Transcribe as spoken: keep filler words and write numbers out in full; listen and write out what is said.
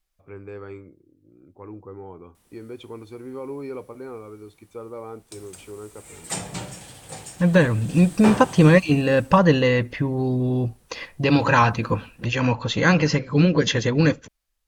prendeva in, in qualunque modo. Io invece quando serviva lui, io la pallina la vedevo schizzare davanti e non riuscivo neanche a prendere. È vero, in- infatti magari il padel è più democratico, diciamo così, anche se comunque cioè, se uno è